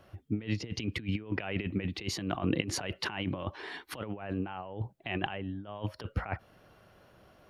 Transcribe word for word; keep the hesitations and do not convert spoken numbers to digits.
meditating to your guided meditation on Insight Timer for a while now, and I love the practice